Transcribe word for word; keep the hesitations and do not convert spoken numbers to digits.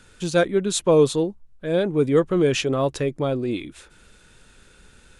is at your disposal, and with your permission I'll take my leave.